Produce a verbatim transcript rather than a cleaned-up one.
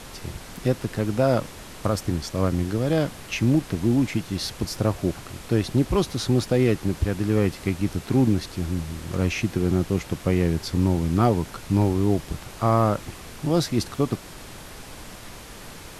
Это когда, простыми словами говоря, чему-то вы учитесь с подстраховкой. То есть не просто самостоятельно преодолеваете какие-то трудности, рассчитывая на то, что появится новый навык, новый опыт, а у вас есть кто-то,